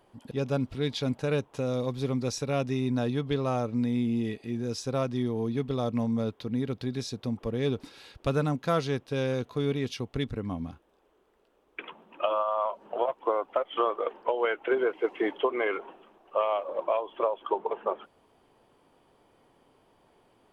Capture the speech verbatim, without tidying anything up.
jedan priličan teret, obzirom da se radi na jubilarni i da se radi o jubilarnom turniru tridesetom po redu, pa da nam kažete koju riječ o pripremama. A, ovako, tačno, ovo je trideseti turnir australsko-bosanskog.